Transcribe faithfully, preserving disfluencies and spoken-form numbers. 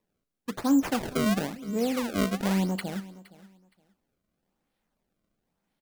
The crankshaft finger really is a diameter.